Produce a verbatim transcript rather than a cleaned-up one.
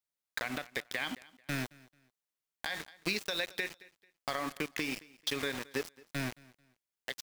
conduct a camp, mm. and we selected around fifty children in this